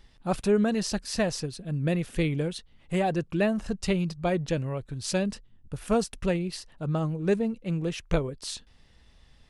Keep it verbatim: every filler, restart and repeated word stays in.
After many successes and many failures, he had at length attained by general consent the first place among living English poets.